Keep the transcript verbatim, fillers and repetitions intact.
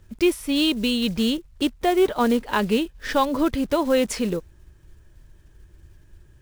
এটি C, B, D ইত্যাদির অনেক আগেই সংঘঠিত হয়েছিল।